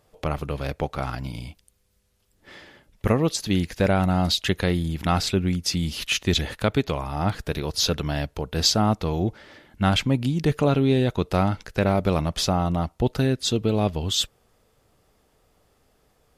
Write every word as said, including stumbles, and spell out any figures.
opravdové pokání. Proroctví, která nás čekají v následujících čtyřech kapitolách, tedy od sedmé po desátou, náš Maggie deklaruje jako ta, která byla napsána poté, co byla v